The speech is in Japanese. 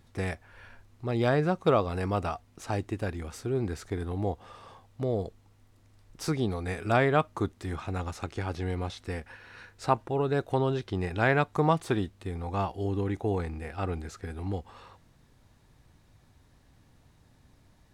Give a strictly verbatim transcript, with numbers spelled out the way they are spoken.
て、まあ、八重桜がねまだ咲いてたりはするんですけれども、もう次のねライラックっていう花が咲き始めまして、札幌でこの時期ねライラック祭りっていうのが大通公園であるんですけれども、